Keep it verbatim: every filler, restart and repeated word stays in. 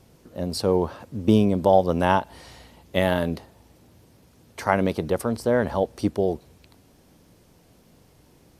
And so being involved in that and trying to make a difference there and help people